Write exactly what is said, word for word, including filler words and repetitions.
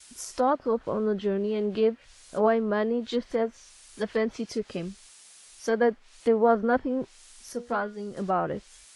started off on the journey and gave away money just as the fancy took him, so that there was nothing surprising about it.